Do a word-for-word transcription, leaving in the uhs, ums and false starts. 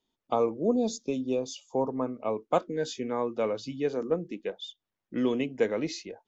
Algunes d'elles formen el Parc Nacional de les Illes Atlàntiques, l'únic de Galícia.